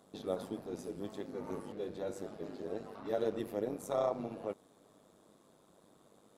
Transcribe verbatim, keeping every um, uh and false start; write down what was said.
la sută se duce către G S P C, iar diferența am împărțit